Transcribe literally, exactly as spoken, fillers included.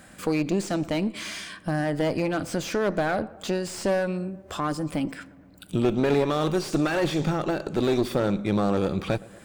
Before you do something uh, that you're not so sure about, just um, pause and think. Ludmila Yamalova, the managing partner at the legal firm Yamalova and Plett.